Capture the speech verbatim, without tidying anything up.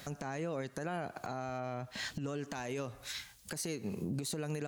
lang tayo or tala uh, lol tayo. Kasi gusto lang nila